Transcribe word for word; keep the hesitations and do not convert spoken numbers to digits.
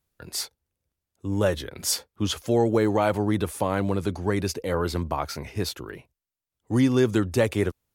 Legends, whose four-way rivalry defined one of the greatest eras in boxing history. Relive their decade of